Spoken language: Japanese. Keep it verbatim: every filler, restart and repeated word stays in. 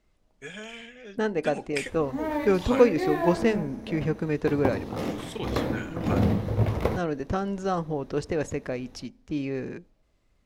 ええ、なんでかっていうと、でもはい。高いですよ。ごせんきゅうひゃくメートルぐらいあります。そうですよね。はい。なので、丹山峰としては世界一っていう